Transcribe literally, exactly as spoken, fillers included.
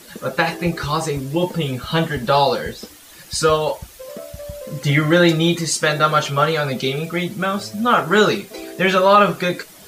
but that thing costs a whooping one hundred dollars. So, do you really need to spend that much money on a gaming grade mouse? Not really. There's a lot of good